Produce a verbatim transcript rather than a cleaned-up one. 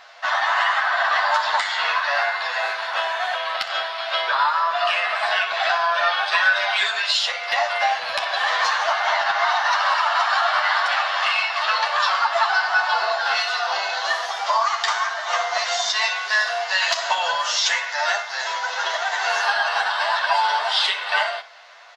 Shake that thing. Shake that thing. Oh, shake that thing. Oh, shake that.